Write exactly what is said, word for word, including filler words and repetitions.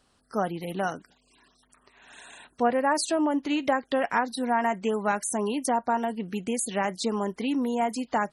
गरिरहेलग परराष्ट्र मन्त्री डाक्टर आर्जु राणा देववागसँगै जापानकी विदेश राज्य मन्त्री मियाजी